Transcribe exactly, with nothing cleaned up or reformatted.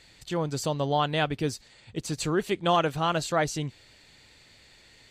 Joins us on the line now because it's a terrific night of harness racing.